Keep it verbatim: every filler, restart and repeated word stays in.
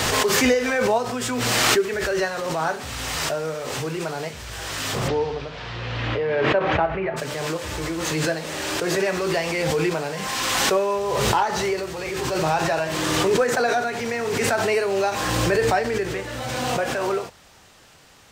उसके लिए भी मैं बहुत खुश हूँ क्योंकि मैं कल जाने वाला हूँ बाहर होली मनाने। वो मतलब सब साथ नहीं जा सकते हम लोग क्योंकि कुछ रीज़न है, तो इसलिए हम लोग जाएंगे होली मनाने। तो आज ये लोग बोले कि तू कल बाहर जा रहा है। उनको ऐसा लगा था कि मैं उनके साथ नहीं रहूँगा मेरे फाइव मिलियन पे, बट वो लोग